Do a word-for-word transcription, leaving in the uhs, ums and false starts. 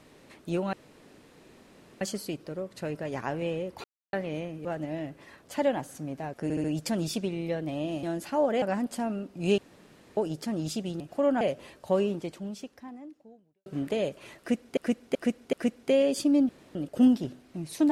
이용하실 수 있도록 저희가 야외에 광장에 의관을 차려놨습니다. 그 이천이십일 년에 사월에 한참 유행이고 이천이십이 년 코로나에 거의 이제 종식하는 고무료인데 그때 그때 그때 그때 시민 공기 순환